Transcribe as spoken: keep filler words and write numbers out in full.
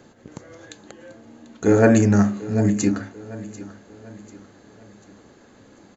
коралина мультик